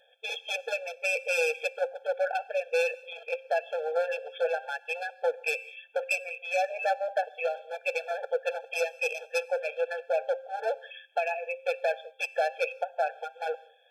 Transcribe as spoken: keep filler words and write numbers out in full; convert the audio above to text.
y simplemente eh, se preocupó por aprender y estar seguro del uso de la máquina, porque porque en el día de la votación no queremos después que nos digan que entren con ellos en el cuarto oscuro para despertar suspicacia y pasar más mal